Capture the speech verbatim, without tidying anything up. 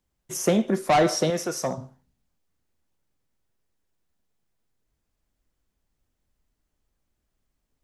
Sempre faz, sem exceção.